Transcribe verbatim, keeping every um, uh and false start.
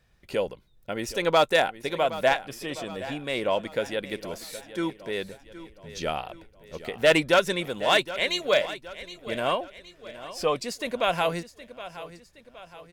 killed him. I mean, think about that. Think about that decision that he made all because he had to get to a stupid job. Okay, that he doesn't even like anyway. You know? So just think about how his